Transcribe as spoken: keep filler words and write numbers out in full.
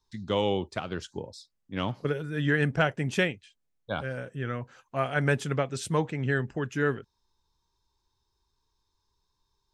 to go to other schools, you know, but you're impacting change. Yeah. Uh, you know, uh, I mentioned about the smoking here in Port Jervis.